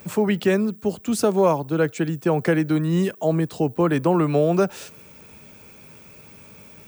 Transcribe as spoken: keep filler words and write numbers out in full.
Info Week-end pour tout savoir de l'actualité en Calédonie, en métropole et dans le monde.